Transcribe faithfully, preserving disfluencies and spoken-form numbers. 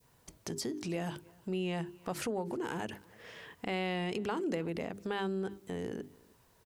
tydliga med vad frågorna är. Eh, ibland är vi det, men eh,